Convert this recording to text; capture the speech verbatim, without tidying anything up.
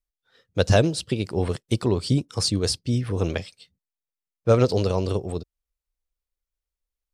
Met hem spreek ik over ecologie als U S P voor een merk. We hebben het onder andere over de